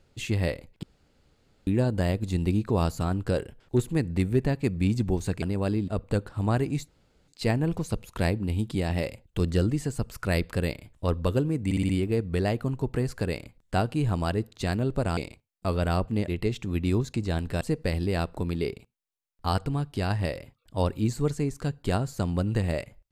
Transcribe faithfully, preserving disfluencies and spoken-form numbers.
उद्देश्य है कि पीड़ादायक जिंदगी को आसान कर उसमें दिव्यता के बीज बो सके वाली। अब तक हमारे इस चैनल को सब्सक्राइब नहीं किया है तो जल्दी से सब्सक्राइब करें और बगल में दिए गए बेल आइकन को प्रेस करें ताकि हमारे चैनल पर आए अगर आपने लेटेस्ट वीडियोस की जानकारी से पहले आपको मिले। आत्मा क्या है और ईश्वर से इसका क्या संबंध है,